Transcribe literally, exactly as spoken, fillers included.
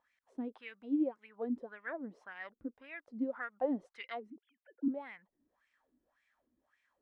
Psyche immediately went to the riverside, prepared to do her best to execute the command.